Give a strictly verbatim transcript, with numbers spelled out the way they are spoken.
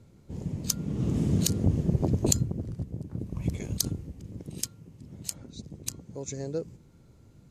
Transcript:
My God. Hold your hand up.